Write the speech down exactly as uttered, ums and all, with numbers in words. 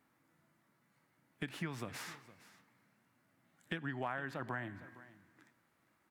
It heals us. It rewires our brain.